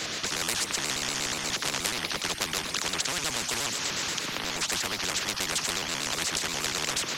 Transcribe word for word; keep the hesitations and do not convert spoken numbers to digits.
Usted sabe que las críticas fueron a veces demoledoras.